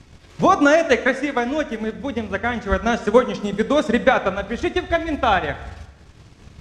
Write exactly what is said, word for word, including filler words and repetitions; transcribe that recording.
Вот на этой красивой ноте мы будем заканчивать наш сегодняшний видос. Ребята, напишите в комментариях,